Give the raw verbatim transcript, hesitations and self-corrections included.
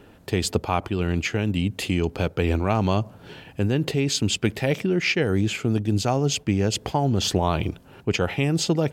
taste the popular and trendy Tío Pepe and Rama, and then taste some spectacular sherries from the Gonzalez B S Palmas line, which are hand-selected